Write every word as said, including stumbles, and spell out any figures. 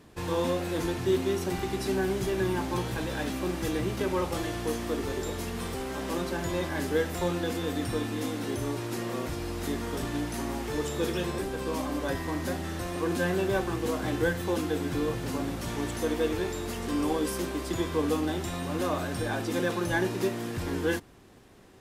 तो एमती भी सेमती किसी ना जे नहीं आप खाली आईफोन हेले ही केवल बने पोस्ट करेंगे। आप चाहिए एंड्रॉइड फोन में भी एडिट करके वीडियो क्रिएट करके पोस्ट करेंगे। तो आम आईफोनटा आप चाहिए भी आप एंड्रॉइड फोन में वीडियो बने पोस्ट करेंगे। नो इश्यू किसी भी प्रोब्लेम ना। भल आजिकल आप जानते एंड्रॉइड